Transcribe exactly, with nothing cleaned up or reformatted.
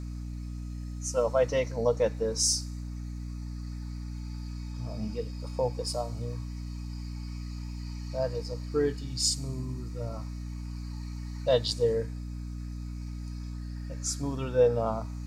So if I take a look at this, let me get the focus on here. That is a pretty smooth uh, edge there. It's smoother than uh,